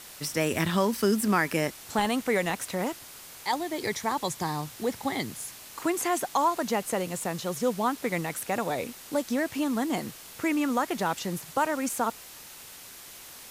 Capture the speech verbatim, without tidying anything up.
Thursday at Whole Foods Market. Planning for your next trip? Elevate your travel style with Quince. Quince has all the jet-setting essentials you'll want for your next getaway, like European linen, premium luggage options, buttery soft